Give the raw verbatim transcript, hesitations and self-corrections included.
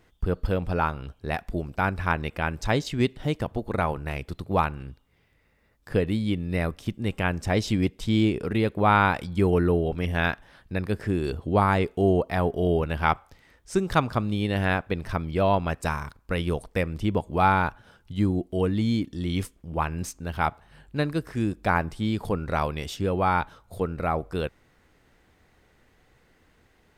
เพื่อเพิ่มพลังและภูมิต้านทานในการใช้ชีวิตให้กับพวกเราในทุกๆวันเคยได้ยินแนวคิดในการใช้ชีวิตที่เรียกว่า โย แอล โอ ไหมฮะนั่นก็คือ วาย โอ แอล โอ นะครับซึ่งคำคำนี้นะฮะเป็นคำย่อมาจากประโยคเต็มที่บอกว่า you only live once นะครับนั่นก็คือการที่คนเราเนี่ยเชื่อว่าคนเราเกิด